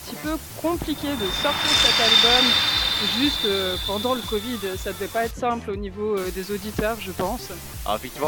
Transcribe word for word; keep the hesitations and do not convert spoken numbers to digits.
Un petit peu compliqué de sortir cet album juste euh, pendant le Covid. Ça devait pas être simple au niveau euh, des auditeurs, je pense. Alors effectivement,